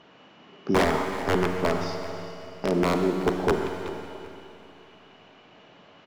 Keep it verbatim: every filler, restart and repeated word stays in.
Pia Halifax, and Mami Poko.